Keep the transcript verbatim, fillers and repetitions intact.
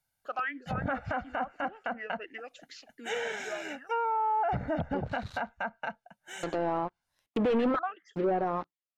O kadar güzel bir yapıyor böyle. Çok şık görünüyor. Hadi ya. Bir deneyim bir ara.